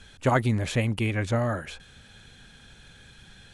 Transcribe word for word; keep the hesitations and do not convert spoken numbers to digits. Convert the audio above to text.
jogging the same gait as ours.